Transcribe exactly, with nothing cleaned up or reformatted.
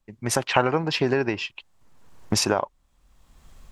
Mesela çarların da şeyleri değişik. Mesela